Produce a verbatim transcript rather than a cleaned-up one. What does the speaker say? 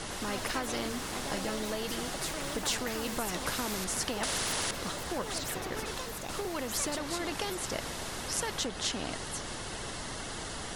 My cousin, a young lady, betrayed by a common scamp, a horse trader. Who would have said a word against it? Such a chance.